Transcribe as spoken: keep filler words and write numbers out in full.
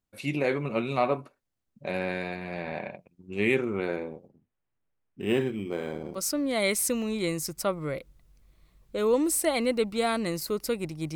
في لعيبه من اولين العرب، آه غير آه غير ال Bosom ya esimu ye nsu tobre. Ewom se ene de bia na nsu to gidigidi